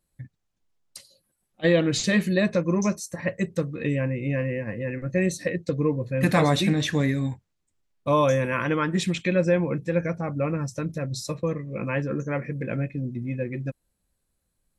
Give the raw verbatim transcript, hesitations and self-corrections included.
ايوه، انا شايف ان هي تجربه تستحق التج... يعني يعني يعني مكان يستحق التجربه، فاهم تتعب عشانها قصدي؟ شوية اه. اه يعني انا ما عنديش مشكله زي ما قلت لك اتعب لو انا هستمتع بالسفر. انا عايز اقول لك انا بحب الاماكن الجديده جدا.